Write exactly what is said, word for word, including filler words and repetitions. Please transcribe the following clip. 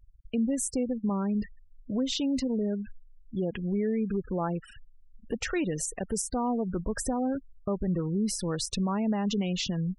In this state of mind, wishing to live, yet wearied with life, the treatise at the stall of the bookseller opened a resource to my imagination.